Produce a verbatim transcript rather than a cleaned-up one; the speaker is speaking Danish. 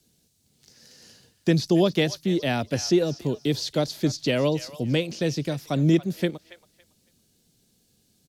Den store Gatsby er baseret på F. Scott Fitzgeralds romanklassiker fra nitten femoghalvfems.